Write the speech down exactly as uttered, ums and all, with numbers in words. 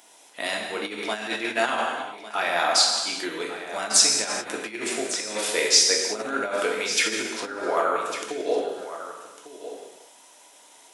And what do you plan to do now? I asked eagerly, glancing down at the beautiful pale face that glimmered up at me through the clear water of the pool.